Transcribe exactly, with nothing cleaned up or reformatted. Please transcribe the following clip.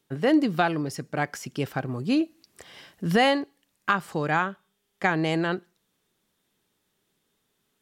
δεν τη βάλουμε σε πράξη και εφαρμογή, δεν αφορά κανέναν